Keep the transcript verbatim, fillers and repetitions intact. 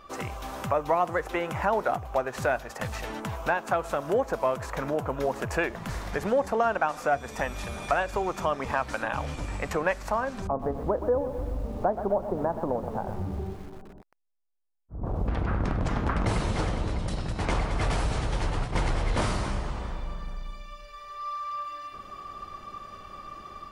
but rather it's being held up by the surface tension. That's how some water bugs can walk on water too. There's more to learn about surface tension, but that's all the time we have for now. Until next time, I'm Vince Whitfield. Thanks for watching NASA Launchpad.